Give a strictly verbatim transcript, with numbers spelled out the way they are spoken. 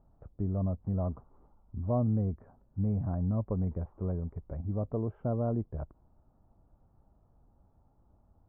pillanatnyilag van még néhány nap, amíg ez tulajdonképpen hivatalossá válik, tehát